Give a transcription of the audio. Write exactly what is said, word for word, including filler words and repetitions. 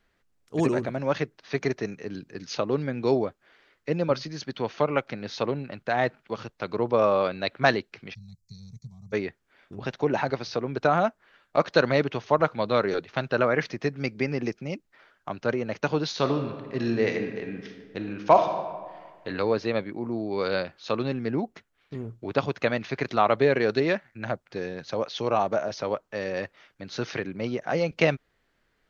قول بتبقى قول. كمان واخد فكره ان ال- الصالون من جوه، ان مرسيدس بتوفر لك ان الصالون انت قاعد واخد تجربه انك ملك، مش انك راكب عربيه، واخد كل حاجه في الصالون بتاعها، اكتر ما هي بتوفر لك موضوع رياضي. فانت لو عرفت تدمج بين الاثنين عن طريق انك تاخد الصالون ال- ال- ال- الفخم، اللي هو زي ما بيقولوا آه، صالون الملوك، مم. وتاخد كمان فكرة العربية الرياضية انها بت... سواء سرعة بقى، سواء آه، من صفر لمية ايا كان